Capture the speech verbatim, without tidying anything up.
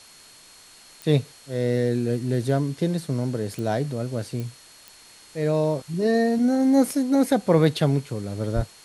Sí, eh, le, le llam- tiene su nombre, Slide o algo así. Pero eh, no, no se, no se aprovecha mucho, la verdad.